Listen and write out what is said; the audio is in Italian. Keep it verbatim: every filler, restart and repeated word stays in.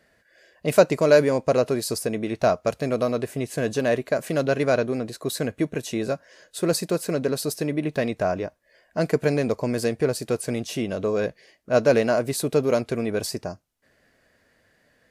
E infatti con lei abbiamo parlato di sostenibilità, partendo da una definizione generica fino ad arrivare ad una discussione più precisa sulla situazione della sostenibilità in Italia, anche prendendo come esempio la situazione in Cina, dove Addalena ha vissuto durante l'università.